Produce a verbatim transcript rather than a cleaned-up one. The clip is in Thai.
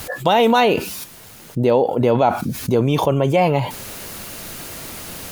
ไม่ไม่เดี๋ยวเดี๋ยวแบบเดี๋ยวมีคนมาแย่งไง